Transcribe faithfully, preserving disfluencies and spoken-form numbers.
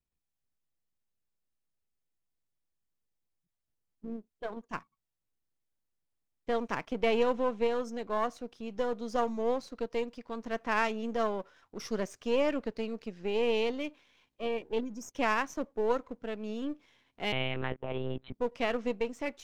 Então tá. Então tá, que daí eu vou ver os negócios aqui do- dos almoços que eu tenho que contratar ainda o, o churrasqueiro, que eu tenho que ver ele. É, ele disse que assa o porco pra mim. É, mas aí, tipo, eu quero ver bem certinho